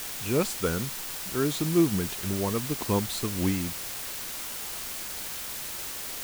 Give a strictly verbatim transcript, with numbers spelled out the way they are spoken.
Just then, there is a movement in one of the clumps of weed.